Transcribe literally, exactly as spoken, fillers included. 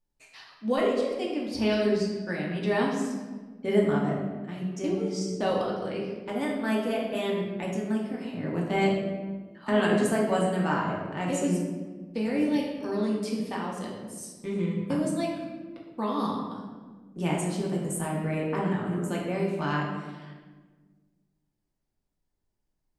What did you think of Taylor's Grammy dress? Didn't love it. I It was didn't so ugly. I didn't like it, and I didn't like her hair with it. I don't know, it just, like, wasn't a vibe. I've It was seen very, like, early two thousands. Mhm. It was like prom. Yeah, especially with, like, the side braid. I don't know, and it was, like, very flat.